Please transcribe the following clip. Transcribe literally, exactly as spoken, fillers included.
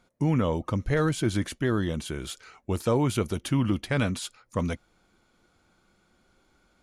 Uno compares his experiences with those of the two lieutenants from the